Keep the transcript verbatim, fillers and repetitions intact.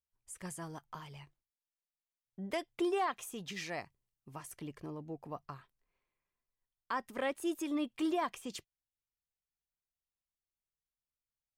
— сказала Аля. «Да кляксич же!» — воскликнула буква «А». «Отвратительный кляксич!»